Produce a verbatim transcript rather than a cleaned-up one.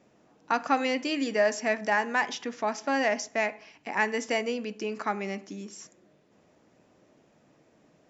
our community leaders have done much to foster respect and understanding between communities